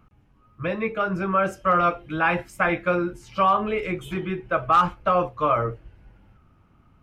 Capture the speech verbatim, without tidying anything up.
Many consumer product life cycles strongly exhibit the bathtub curve.